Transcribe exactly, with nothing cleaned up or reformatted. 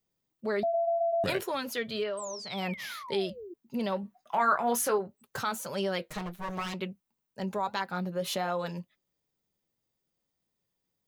where right. influencer deals, and they, you know, are also constantly like kind of reminded and brought back onto the show. And